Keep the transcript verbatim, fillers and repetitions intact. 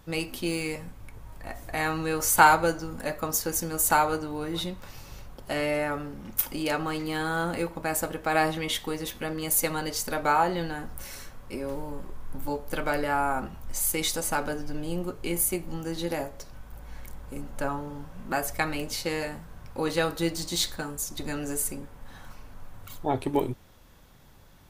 meio que é o meu sábado, é como se fosse meu sábado hoje. É, e amanhã eu começo a preparar as minhas coisas para a minha semana de trabalho, né? Eu vou trabalhar sexta, sábado, domingo e segunda direto. Então, basicamente, é, hoje é o dia de descanso, digamos assim. Ah, que bom.